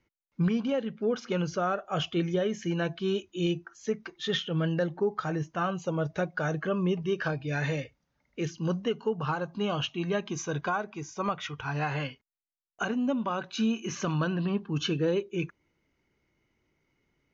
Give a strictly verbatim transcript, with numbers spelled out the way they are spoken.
Media reports के अनुसार ऑस्ट्रेलियाई सेना के एक सिख शिष्टमंडल को खालिस्तान समर्थक कार्यक्रम में देखा गया है। इस मुद्दे को भारत ने ऑस्ट्रेलिया की सरकार के समक्ष उठाया है। अरिंदम बागची इस संबंध में पूछे गए एक